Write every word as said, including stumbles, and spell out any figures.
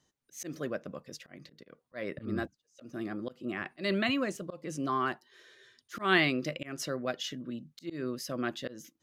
simply what the book is trying to do, right? I mean, that's just something I'm looking at. And in many ways, the book is not trying to answer what should we do so much as